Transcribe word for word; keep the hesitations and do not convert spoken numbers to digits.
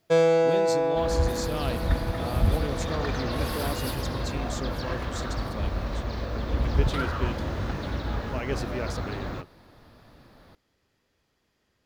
Wins and losses aside, uh, Morty, let's start with you. What are your thoughts on just the team so far through sixty-five games? The pitching has been, well, I guess if you ask somebody